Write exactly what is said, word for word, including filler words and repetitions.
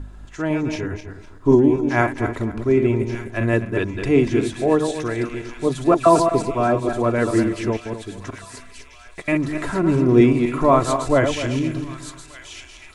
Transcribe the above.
stranger, who, after completing an advantageous horse trade, was well supplied with whatever he chose to drink, and cunningly cross-questioned